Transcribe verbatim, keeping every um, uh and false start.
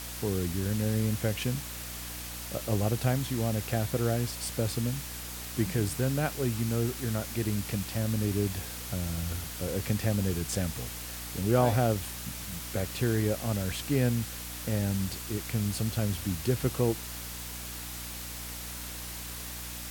for a urinary infection, a, a lot of times you want a catheterized specimen, because then that way you know that you're not getting contaminated, uh, a, a contaminated sample. And we all right. have bacteria on our skin, and it can sometimes be difficult